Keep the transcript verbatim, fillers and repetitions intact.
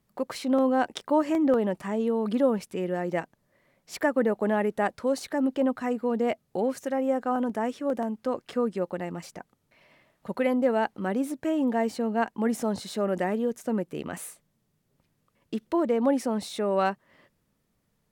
各首脳が気候変動への対応を議論している間、シカゴで行われた投資家向けの会合でオーストラリア側の代表団と協議を行いました。国連ではマリズ・ペイン外相がモリソン首相の代理を務めています。一方でモリソン首相は